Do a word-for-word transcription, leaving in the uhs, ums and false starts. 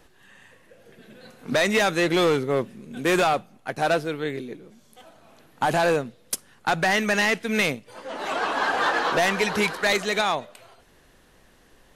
बहन जी आप देख लो उसको, दे दो आप, अठारह सौ रुपए के ले लो। अठारह सौ अब बहन बनाए तुमने, बहन के लिए ठीक प्राइस लगाओ।